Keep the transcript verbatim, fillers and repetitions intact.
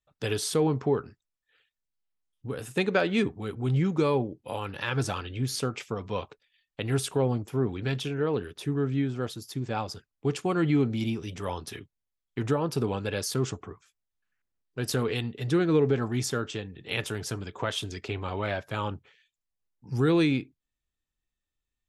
that is so important. Think about you. When you go on Amazon and you search for a book and you're scrolling through, we mentioned it earlier, two reviews versus two thousand. Which one are you immediately drawn to? You're drawn to the one that has social proof. Right? So in, in doing a little bit of research and answering some of the questions that came my way, I found really